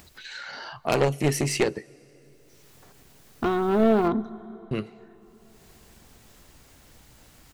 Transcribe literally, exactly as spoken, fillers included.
A los diecisiete. Ah. Mm.